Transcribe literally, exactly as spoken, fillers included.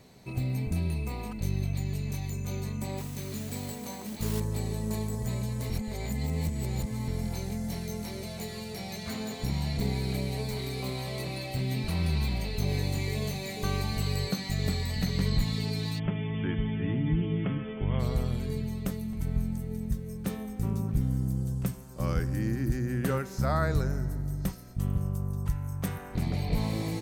Silence